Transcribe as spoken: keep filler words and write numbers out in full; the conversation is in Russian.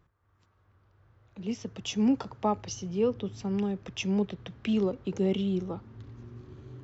алиса почему как папа сидел тут со мной почему то тупила и горилла